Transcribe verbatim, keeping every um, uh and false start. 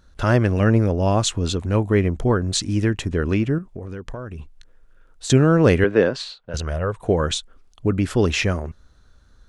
Time in learning the loss was of no great importance either to their leader or their party. Sooner or later this, as a matter of course, would be fully shown.